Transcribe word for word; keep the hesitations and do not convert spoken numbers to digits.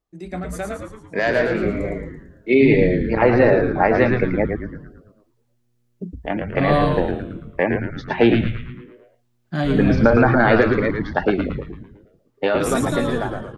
دي كمان سنه. لا لا دي ايه دي عايزه عايزه امكانيات، يعني امكانيات اه. فاهم مستحيل. ايوه بالنسبه ايوه. لنا احنا، عايزه امكانيات مستحيل. هي اصلا بس انت المكان اللي